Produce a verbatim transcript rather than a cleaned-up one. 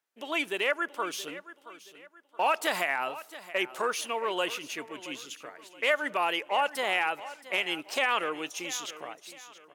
believe that every person ought to have a personal relationship with Jesus Christ. Everybody ought to have an encounter with Jesus Christ.